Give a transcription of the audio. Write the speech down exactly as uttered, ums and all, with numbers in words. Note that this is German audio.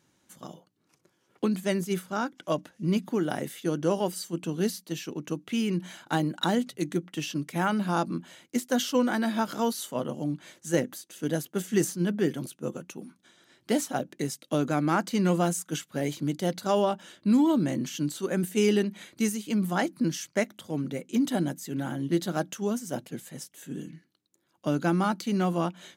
Frau. Und wenn sie fragt, ob Nikolai Fjodorows futuristische Utopien einen altägyptischen Kern haben, ist das schon eine Herausforderung, selbst für das beflissene Bildungsbürgertum. Deshalb ist Olga Martinowas Gespräch mit der Trauer nur Menschen zu empfehlen, die sich im weiten Spektrum der internationalen Literatur sattelfest fühlen. Olga Martinowa